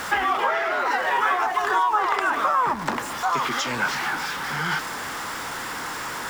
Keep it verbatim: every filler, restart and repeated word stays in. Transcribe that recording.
Stick your chin up.